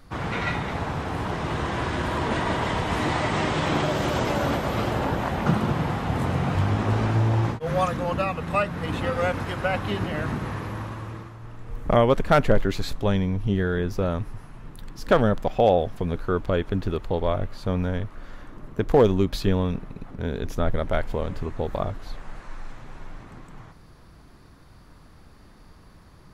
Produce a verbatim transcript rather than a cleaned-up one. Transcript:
Don't want to go down the pipe in case you ever have to get back in there. Uh, what the contractor's explaining here is uh, it's covering up the hull from the curb pipe into the pull box. So when they they pour the loop sealant, it's not going to backflow into the pull box.